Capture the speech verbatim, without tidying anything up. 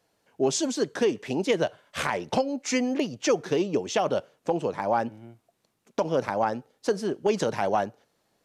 我是不是可以凭借着海空军力就可以有效的封锁台湾、恫吓台湾，甚至威慑台湾？